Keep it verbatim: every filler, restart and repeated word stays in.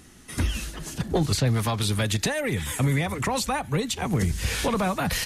Well, the same if I was a vegetarian. I mean, we haven't crossed that bridge, have we? What about that?